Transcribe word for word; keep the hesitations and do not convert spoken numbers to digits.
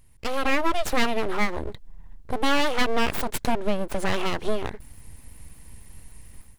I had already tried it in Holland, but there I had not such good reeds as I have here.